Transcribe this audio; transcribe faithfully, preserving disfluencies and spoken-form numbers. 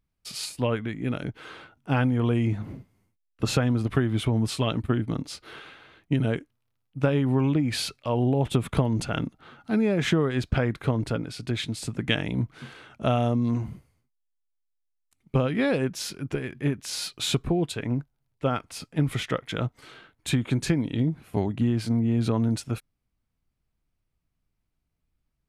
slightly, you know, annually the same as the previous one with slight improvements. You know, they release a lot of content, and yeah, sure, it is paid content, it's additions to the game, um, but yeah, it's it's supporting that infrastructure to continue for years and years on into the